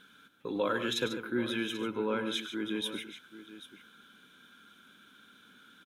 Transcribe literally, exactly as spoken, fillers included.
The largest type of cruisers were the largest cruisers, which